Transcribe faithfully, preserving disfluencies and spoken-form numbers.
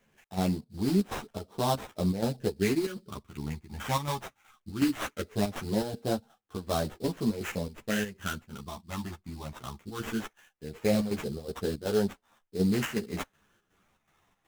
on Reefs Across America Radio. I'll put a link in the show notes. Reefs Across America provides informational, inspiring content about members of the U S Armed Forces, their families, and military veterans. Their mission is